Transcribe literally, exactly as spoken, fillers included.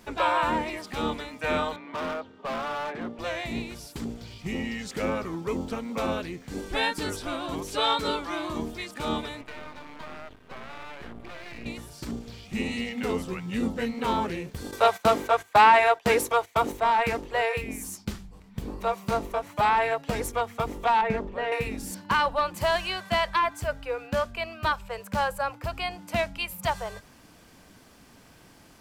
And fire's coming down my fireplace. He's got a rotund body, plants his hooves on the roof. He's coming down my fireplace. He knows when you've been naughty. F-f-f-fireplace, f-f-fireplace. F-f-f-fireplace, f-f-fireplace. I won't tell you that I took your milk and muffins, 'cause I'm cooking turkey stuffing.